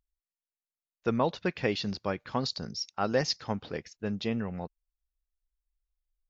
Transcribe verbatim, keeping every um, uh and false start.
The multiplications by constants are less complex than general multiplications.